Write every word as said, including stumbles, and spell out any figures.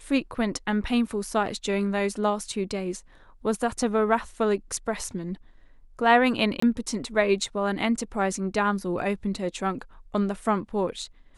frequent and painful sights during those last two days was that of a wrathful expressman, glaring in impotent rage while an enterprising damsel opened her trunk on the front porch,